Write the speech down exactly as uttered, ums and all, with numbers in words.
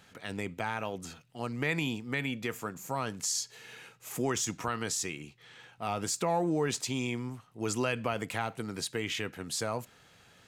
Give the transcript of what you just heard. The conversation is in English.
and they battled on many, many different fronts for supremacy. Uh, the Star Wars team was led by the captain of the spaceship himself.